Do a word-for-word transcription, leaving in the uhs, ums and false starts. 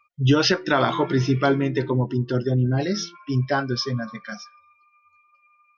Joseph trabajó principalmente como pintor de animales, pintando escenas de caza.